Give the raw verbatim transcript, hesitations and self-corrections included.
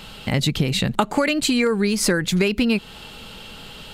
education. According to your research, vaping